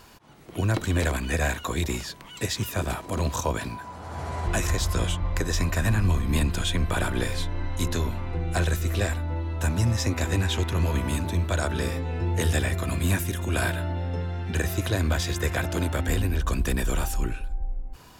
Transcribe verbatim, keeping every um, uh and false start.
Una primera bandera arcoíris es izada por un joven. Hay gestos que desencadenan movimientos imparables. Y tú, al reciclar, también desencadenas otro movimiento imparable, el de la economía circular. Recicla envases de cartón y papel en el contenedor azul.